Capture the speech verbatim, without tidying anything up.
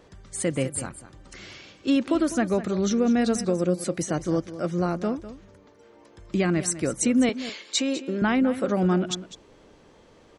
се деца. И подосна го продолжуваме разговорот со писателот Владо Јаневски од Сиднеј, чиј најнов роман